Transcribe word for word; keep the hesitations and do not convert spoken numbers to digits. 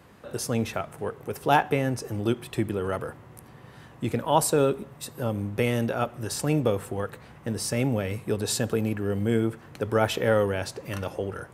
the slingshot fork with flat bands and looped tubular rubber. You can also um, band up the sling bow fork in the same way. You'll just simply need to remove the brush arrow rest and the holder.